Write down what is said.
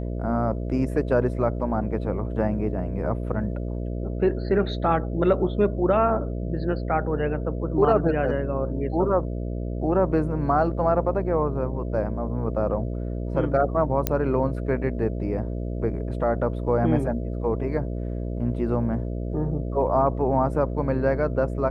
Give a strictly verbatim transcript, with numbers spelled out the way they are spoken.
तीस से चालीस लाख तो मान के चलो जाएंगे जाएंगे अप फ्रंट। फिर सिर्फ स्टार्ट मतलब उसमें पूरा बिजनेस स्टार्ट हो जाएगा, सब कुछ पूरा माल भी आ जाएगा और ये पूरा पूरा बिजनेस माल तुम्हारा पता क्या होता है, मैं तुम्हें बता रहा हूँ। सरकार ना बहुत सारे लोन्स क्रेडिट देती है स्टार्टअप्स को, एमएसएमईज को, ठीक है, इन चीज़ों में। तो आप वहाँ से आपको मिल जाएगा दस लाख